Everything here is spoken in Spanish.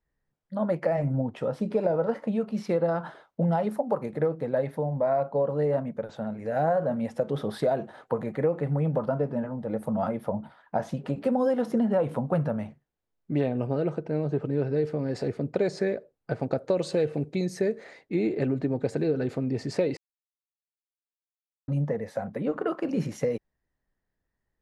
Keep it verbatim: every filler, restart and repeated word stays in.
No me caen mucho, así que la verdad es que yo quisiera un iPhone porque creo que el iPhone va acorde a mi personalidad, a mi estatus social, porque creo que es muy importante tener un teléfono iPhone. Así que, ¿qué modelos tienes de iPhone? Cuéntame. Bien, los modelos que tenemos disponibles de iPhone es iPhone trece, iPhone catorce, iPhone quince y el último que ha salido, el iPhone dieciséis. Interesante. Yo creo que el dieciséis.